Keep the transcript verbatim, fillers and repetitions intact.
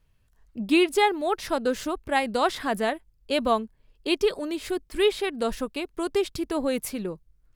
গির্জার মোট সদস্য প্রায় দশ হাজার এবং এটি ঊনিশশো ত্রিশের দশকে প্রতিষ্ঠিত হয়েছিল।